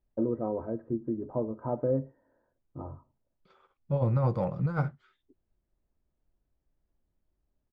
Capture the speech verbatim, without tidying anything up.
路上我还可以自己泡个咖啡啊。哦，那我懂了。那